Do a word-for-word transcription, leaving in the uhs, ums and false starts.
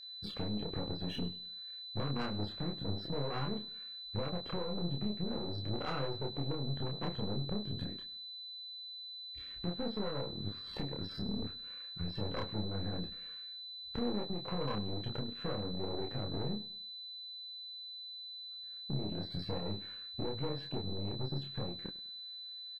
A stranger proposition. One man was fat and small-eyed, the other tall and big-nosed, with eyes that belonged to an Ottoman potentate. "Professor Sigerson," I said, offering my hand, "do let me call on you to confirm your recovery." Needless to say, the address given me was as fake.